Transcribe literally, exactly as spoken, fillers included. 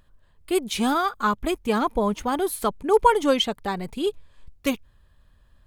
કે જ્યાં આપણે ત્યાં પહોંચવાનું સપનું પણ જોઈ શકતા નથી, તે